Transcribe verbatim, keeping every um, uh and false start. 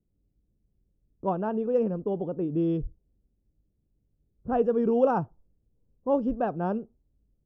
ก่อนหน้านี้ก็ยังเห็นทำตัวปกติดีใครจะไปรู้ล่ะเขาคิดแบบนั้น